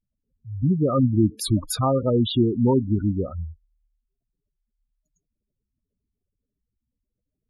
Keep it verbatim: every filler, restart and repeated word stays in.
Dieser Anblick zog zahlreiche Neugierige an.